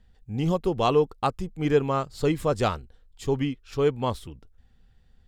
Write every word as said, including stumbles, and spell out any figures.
নিহত বালক আতিফ মীরের মা শঈফা জান। ছবি শোয়েব মাসুদ